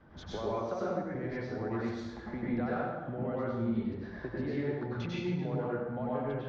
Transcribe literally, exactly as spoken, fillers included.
While some repairs and work is being done more as needed, the D A will continue to monitor, monitor